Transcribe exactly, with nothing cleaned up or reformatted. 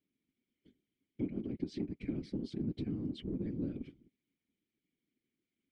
But I'd like to see the castles in the towns where they live.